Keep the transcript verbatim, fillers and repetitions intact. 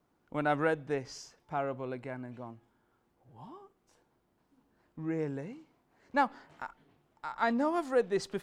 when I've read this parable again and gone, what? Really? Now, I, I know I've read this before.